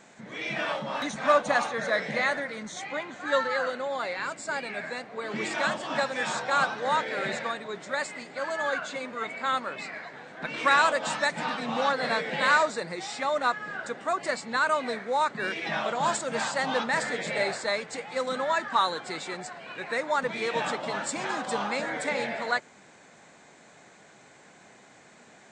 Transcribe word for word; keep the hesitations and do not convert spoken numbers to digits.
These protesters are gathered in Springfield, Illinois, outside an event where Wisconsin Governor Scott Walker is going to address the Illinois Chamber of Commerce. A crowd expected to be more than a thousand has shown up to protest not only Walker, but also to send a message, they say, to Illinois politicians that they want to be able to continue to maintain collective